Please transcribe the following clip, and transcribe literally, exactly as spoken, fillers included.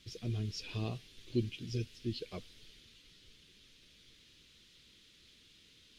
des Anhangs H grundsätzlich ab.